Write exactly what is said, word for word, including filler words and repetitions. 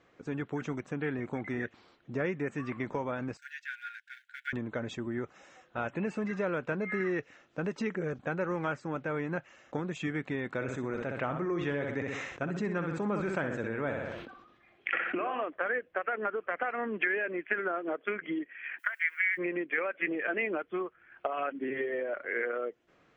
So you push on the central conke Jai Desi Kova and the Sujala Kanashugu. Uh, Tenesujala, Tanati, Tanachik, Tandarunga Sumatawina, Konda Shibiki, Karasugu, Tambu, Tanachi, number so much science, right? No, Tata Tataram, Joya, Nitil, Natsuki, in Joachini, and in Natu, the